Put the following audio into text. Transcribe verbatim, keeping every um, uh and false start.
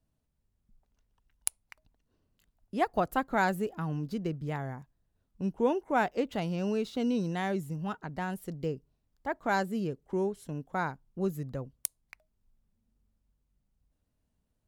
Yɛkɔ takraze ahomgye da biara. Nkuro-nkuro a atwa yɛn ho ahyia no nyinaa zi ho adanse dɛ takraze yɛ kuro sonko a wodzi dɛw.